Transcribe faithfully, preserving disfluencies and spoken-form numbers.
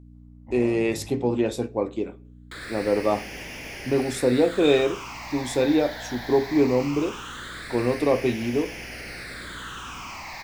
Eh, es que podría ser cualquiera, la verdad. Me gustaría creer que usaría su propio nombre con otro apellido